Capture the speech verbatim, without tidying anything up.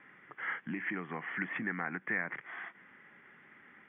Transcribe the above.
les philosophes, le cinéma, le théâtre.